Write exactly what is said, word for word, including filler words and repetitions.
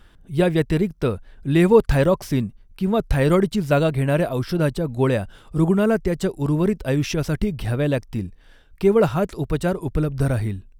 याव्यतिरिक्त, लेव्होथायरॉक्सिन किंवा थायरॉईडची जागा घेणाऱ्या औषधाच्या गोळ्या रुग्णाला त्याच्या उर्वरित आयुष्यासाठी घ्याव्या लागतील, केवळ हाच उपचार उपलब्ध राहील.